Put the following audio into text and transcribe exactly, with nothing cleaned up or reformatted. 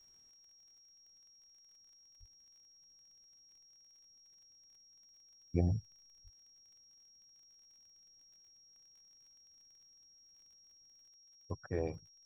جامد. اوكي.